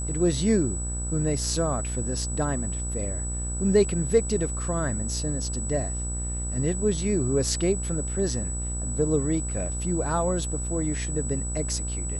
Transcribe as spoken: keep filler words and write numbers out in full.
It was you whom they sought for this diamond affair, whom they convicted of crime and sentenced to death. And it was you who escaped from the prison at Villarica a few hours before you should have been executed.